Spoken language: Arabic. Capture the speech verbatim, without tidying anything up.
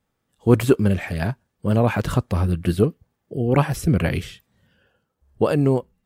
هو جزء من الحياة وأنا راح أتخطى هذا الجزء وراح أستمر أعيش. وأنه